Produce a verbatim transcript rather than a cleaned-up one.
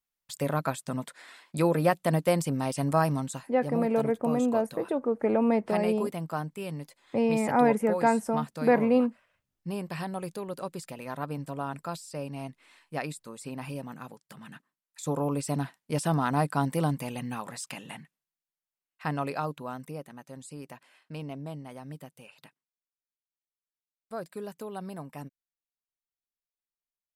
rakastunut, juuri jättänyt ensimmäisen vaimonsa ja, ja muuttanut pois kotoa. Hän ei kuitenkaan tiennyt, missä tuo pois mahtoi Berlin. olla. Niinpä hän oli tullut opiskelijaravintolaan kasseineen ja istui siinä hieman avuttomana, surullisena ja samaan aikaan tilanteelle naureskellen. Hän oli autuaan tietämätön siitä, minne mennä ja mitä tehdä. Voit kyllä tulla minun kämppään.